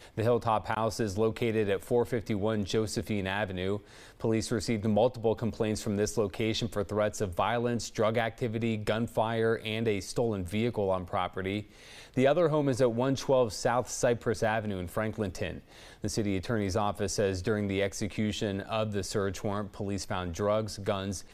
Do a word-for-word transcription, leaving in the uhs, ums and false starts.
The Hilltop House is located at four fifty-one Josephine Avenue. Police received multiple complaints from this location for threats of violence, drug activity, gunfire, and a stolen vehicle on property. The other home is at one twelve South Cypress Avenue in Franklinton. The city attorney's office says during the execution of the search warrant, police found drugs, guns,